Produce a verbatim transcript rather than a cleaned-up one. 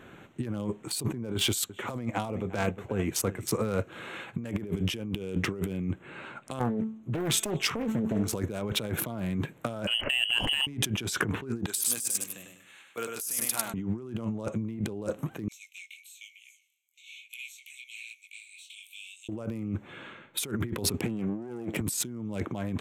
you know, something that is just coming out of a bad place, like it's a negative agenda driven. Um, there are still truth in things like that, which I find uh, you need to just completely dismiss anything. But at the same time, you really don't let, need to let things letting certain people's opinion really consume like my